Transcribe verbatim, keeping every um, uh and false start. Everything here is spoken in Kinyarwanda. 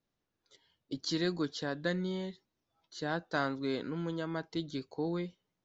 Ikirego cya Daniel cyatanzwe n'umunyamategeko we